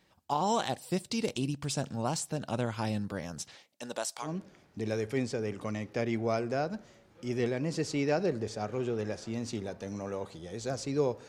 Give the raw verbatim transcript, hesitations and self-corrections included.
All at fifty to eighty percent less than other high-end brands. And the best part? De la defensa del conectar igualdad y de la necesidad del desarrollo de la ciencia y la tecnología. Esa ha sido